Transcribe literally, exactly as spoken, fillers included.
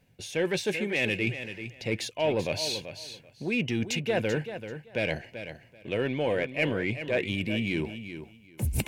The service of humanity takes all of us. We do together better. Learn more at emory dot e d u.